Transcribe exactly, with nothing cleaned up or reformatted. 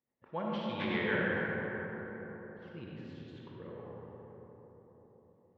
One here. Please, just grow.